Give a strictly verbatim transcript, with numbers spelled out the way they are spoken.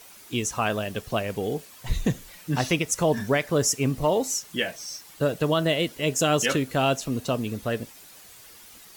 is Highlander playable. I think it's called Reckless Impulse. Yes. The the one that exiles yep. two cards from the top and you can play them.